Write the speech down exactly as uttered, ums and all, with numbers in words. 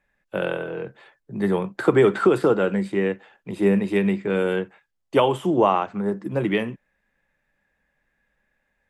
呃那种特别有特色的那些那些那些那个雕塑啊什么的，那里边